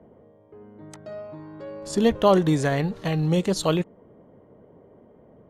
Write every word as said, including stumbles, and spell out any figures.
Select all design and make a solid